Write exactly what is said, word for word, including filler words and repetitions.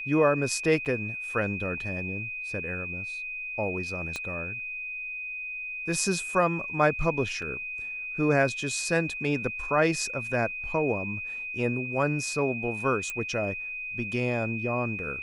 "You are mistaken, friend D'Artagnan," said Aramis, always on his guard. "This is from my publisher, who has just sent me the price of that poem in one-syllable verse which I began yonder."